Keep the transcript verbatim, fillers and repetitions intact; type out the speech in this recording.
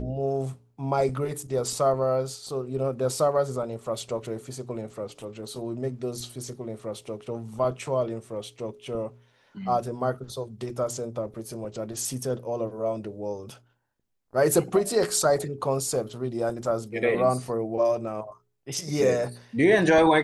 move, migrate their servers. So, you know, their servers is an infrastructure, a physical infrastructure. So we make those physical infrastructure, virtual infrastructure mm-hmm. at a Microsoft data center pretty much, and it's seated all around the world. Right? It's a pretty exciting concept, really, and it has been it around is. for a while now. Yeah. Do you enjoy working